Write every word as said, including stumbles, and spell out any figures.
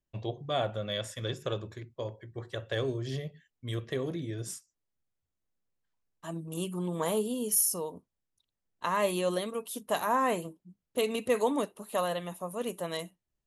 conturbada, né, assim, da história do K-pop, porque até hoje, mil teorias. Amigo, não é isso. Ai, eu lembro que tá. Ai, pe- me pegou muito porque ela era minha favorita, né?